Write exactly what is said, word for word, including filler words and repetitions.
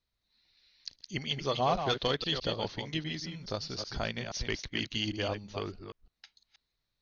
Im Inserat wird deutlich darauf hingewiesen, dass es keine Zweck-W G werden soll.